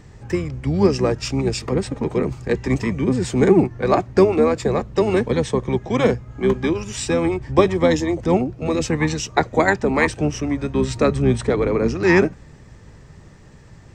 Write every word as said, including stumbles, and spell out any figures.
trinta e duas latinhas. Olha só que loucura. É trinta e duas isso mesmo? É latão, né? Latinha, latão, né? Olha só que loucura. Meu Deus do céu, hein? Budweiser, então, uma das cervejas, a quarta mais consumida dos Estados Unidos, que agora é brasileira.